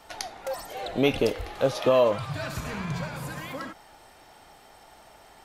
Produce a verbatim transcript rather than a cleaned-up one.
Make it. Let's go.